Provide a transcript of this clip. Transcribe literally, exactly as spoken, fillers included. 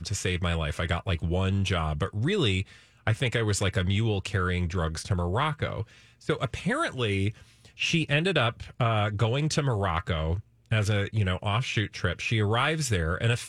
to save my life. I got like one job, but really, I think I was like a mule carrying drugs to Morocco. So apparently, she ended up uh, going to Morocco as a, you know, offshoot trip. She arrives there, and